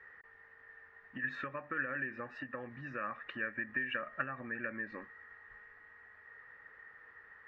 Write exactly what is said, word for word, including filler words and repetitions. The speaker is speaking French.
Il se rappela les incidents bizarres qui avaient déjà alarmé la maison.